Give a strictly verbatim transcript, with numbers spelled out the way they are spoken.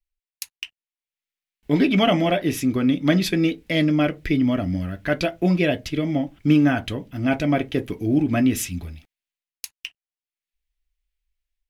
Onge gimoro amora e singoni manyiso ni en mar piny moro amora kata onge ratiro mo mi ng'ato ang'ata mar ketho ouru manie singoni.